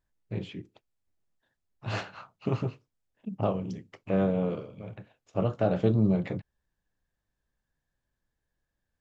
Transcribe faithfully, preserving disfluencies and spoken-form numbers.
ماشي. هقول لك آه، اتفرجت على فيلم كان